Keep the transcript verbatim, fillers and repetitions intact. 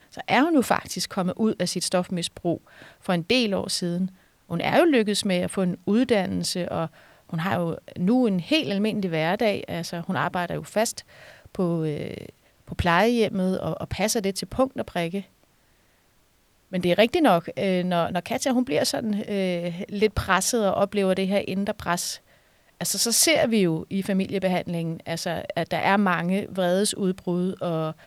så er hun jo faktisk kommet ud af sit stofmisbrug for en del år siden. Hun er jo lykkedes med at få en uddannelse, og hun har jo nu en helt almindelig hverdag. Altså, hun arbejder jo fast på, øh, på plejehjemmet og, og passer det til punkt og prikke. Men det er rigtigt nok, øh, når, når Katja hun bliver sådan øh, lidt presset og oplever det her indre pres, altså så ser vi jo i familiebehandlingen, altså, at der er mange vredesudbrud og